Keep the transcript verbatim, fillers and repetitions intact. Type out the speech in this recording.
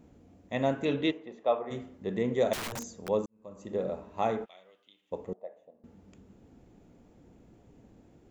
And until this discovery, the danger islands wasn't considered a high priority for protection.